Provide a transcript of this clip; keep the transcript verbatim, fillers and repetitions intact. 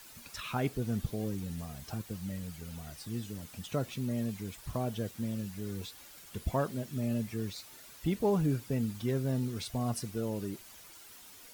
type of employee in mind, type of manager in mind. So these are like construction managers, project managers, department managers, people who've been given responsibility